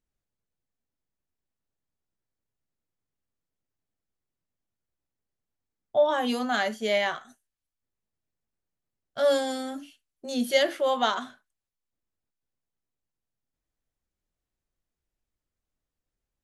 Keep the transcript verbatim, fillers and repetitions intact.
哇，有哪些呀？嗯，你先说吧。